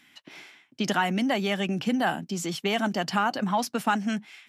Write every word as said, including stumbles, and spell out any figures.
Die drei minderjährigen Kinder, die sich während der Tat im Haus befanden,